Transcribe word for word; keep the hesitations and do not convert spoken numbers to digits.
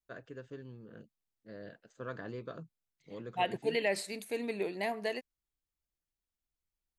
بقى كده فيلم آه، اتفرج عليه بقى واقول لك بعد رأيي كل فيه. العشرين فيلم اللي قلناهم ده لسه؟